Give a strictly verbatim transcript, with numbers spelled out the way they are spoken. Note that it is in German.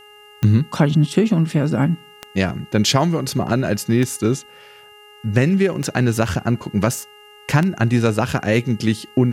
Mhm. Kann ich natürlich unfair sein. Ja, dann schauen wir uns mal an als nächstes, wenn wir uns eine Sache angucken, was kann an dieser Sache eigentlich unfair